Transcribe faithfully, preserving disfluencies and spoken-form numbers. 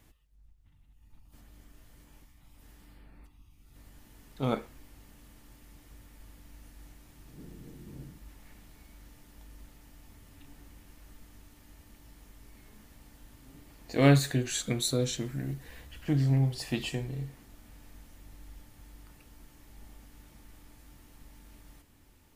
Ouais. C'est vrai, c'est quelque chose comme ça, je sais plus. Je sais plus exactement comment il s'est fait tuer, mais.